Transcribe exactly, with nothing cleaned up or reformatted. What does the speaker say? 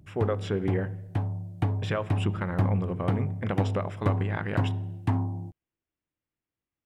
voordat ze weer zelf op zoek gaan naar een andere woning. En dat was de afgelopen jaren juist